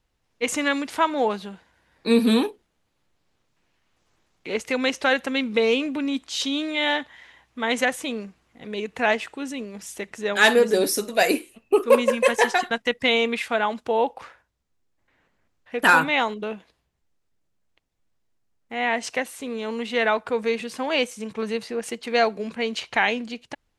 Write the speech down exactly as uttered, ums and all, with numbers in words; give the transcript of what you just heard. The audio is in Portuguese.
Esse não é muito famoso. Uhum. Esse tem uma história também bem bonitinha, mas assim, é meio trágicozinho. Se você quiser um Ai, meu filmezinho, Deus, tudo bem. filmezinho pra assistir na T P M, e chorar um pouco, Tá. recomendo. É, acho que assim, eu no geral o que eu vejo são esses. Inclusive, se você tiver algum pra indicar, indique